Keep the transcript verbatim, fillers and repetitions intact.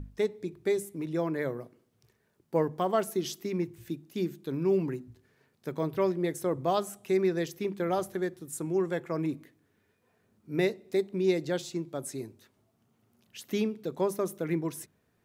tetë pikë pesë milion euro. Por pavarësisht shtimit fiktiv të numrit të kontrollit mjekësor bazë, kemi dhe shtim të rasteve të sëmurëve kronik me tetë mijë e gjashtëqind pacientë. Shtim të kostos të rimbursimit.